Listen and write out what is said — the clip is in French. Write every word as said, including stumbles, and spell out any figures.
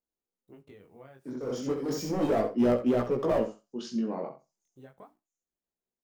Ok, ouais, c'est Mais, mais sinon, il y a, il y a, il y a Conclave au cinéma là. Il y a quoi?